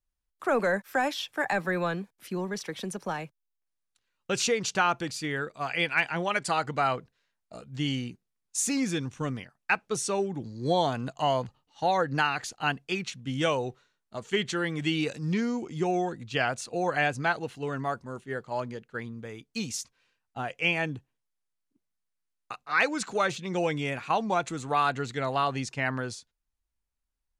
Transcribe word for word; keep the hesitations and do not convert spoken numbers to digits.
Kroger, fresh for everyone. Fuel restrictions apply. Let's change topics here. Uh, and I, I want to talk about uh, the season premiere, episode one of Hard Knocks on H B O, uh, featuring the New York Jets, or as Matt LaFleur and Mark Murphy are calling it, Green Bay East. Uh, and I was questioning going in how much was Rodgers going to allow these cameras